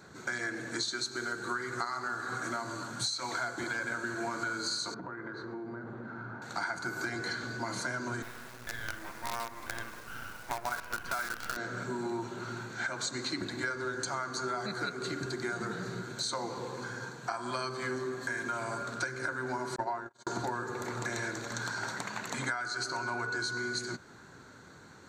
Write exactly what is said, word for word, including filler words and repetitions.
And it's just been a great honor, and I'm so happy that everyone is supporting this movement. I have to thank my family and my mom and my wife, Natalia Trent, who helps me keep it together in times that I couldn't keep it together. So I love you, and uh, thank everyone for all your support. And you guys just don't know what this means to me.